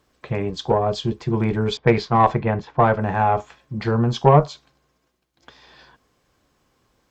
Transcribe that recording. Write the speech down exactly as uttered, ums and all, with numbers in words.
Canadian squads with two leaders facing off against five and a half German squads.